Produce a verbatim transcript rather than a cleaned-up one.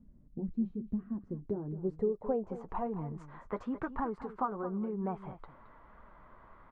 What he should perhaps have done was to acquaint his opponents that he proposed to follow a new method.